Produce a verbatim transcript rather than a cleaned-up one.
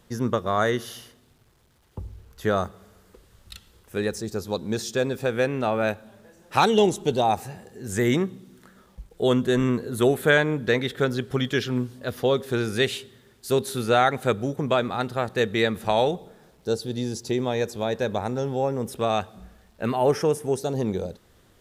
In diesem Bereich, tja, ich will jetzt nicht das Wort Missstände verwenden, aber Handlungsbedarf sehen. Und insofern, denke ich, können Sie politischen Erfolg für sich sozusagen verbuchen beim Antrag der B M V, dass wir dieses Thema jetzt weiter behandeln wollen, und zwar im Ausschuss, wo es dann hingehört.